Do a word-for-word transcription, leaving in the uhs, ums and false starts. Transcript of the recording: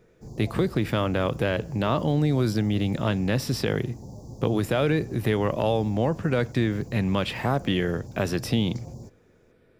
They quickly found out that not only was the meeting unnecessary, but without it, they were all more productive and much happier as a team.